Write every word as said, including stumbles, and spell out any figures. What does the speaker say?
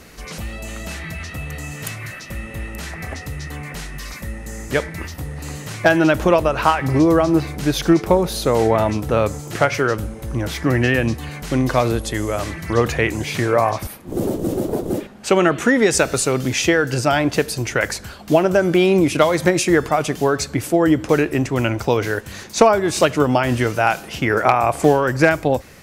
Yep. And then I put all that hot glue around the, the screw post, so um, the pressure of you know screwing it in wouldn't cause it to um, rotate and shear off. So in our previous episode, we shared design tips and tricks. One of them being you should always make sure your project works before you put it into an enclosure. So I would just like to remind you of that here. Uh, for example,